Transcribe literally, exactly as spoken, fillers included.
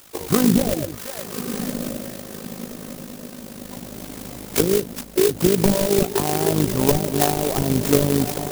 It's Dibble, and right now I'm joined